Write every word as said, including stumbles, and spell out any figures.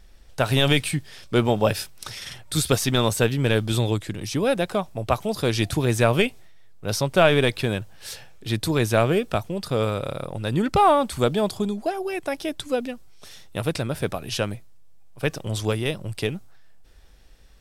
T'as rien vécu. Mais bon, bref. Tout se passait bien dans sa vie, mais elle avait besoin de recul. Je dis ouais, d'accord. Bon, par contre, j'ai tout réservé. On la sentait arriver la quenelle. J'ai tout réservé. Par contre, euh, on n'annule pas. Hein, tout va bien entre nous. Ouais, ouais, t'inquiète, tout va bien. Et en fait, la meuf, elle parlait jamais. En fait, on se voyait, on ken.